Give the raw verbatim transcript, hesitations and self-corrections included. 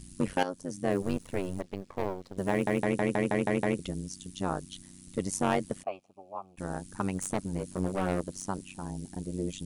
We felt as though we three had been called to the very, very, very, very, very, very, very, very regions to judge, to decide the fate of a wanderer coming suddenly from a world of sunshine and illusion.